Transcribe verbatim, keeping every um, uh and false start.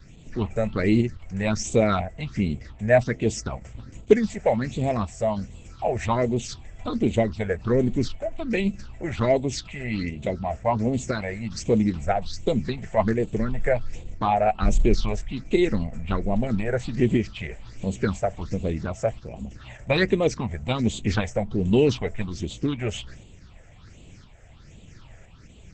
portanto, aí nessa, enfim, nessa questão. Principalmente em relação aos jogos, tanto os jogos eletrônicos, como também os jogos que, de alguma forma, vão estar aí disponibilizados também de forma eletrônica para as pessoas que queiram, de alguma maneira, se divertir. Vamos pensar, portanto, aí dessa forma. Daí é que nós convidamos, e já estão conosco aqui nos estúdios,